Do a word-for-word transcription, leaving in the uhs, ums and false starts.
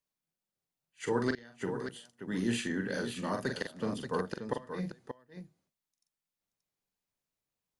Shortly afterwards, reissued as Not the Captain's Birthday Party.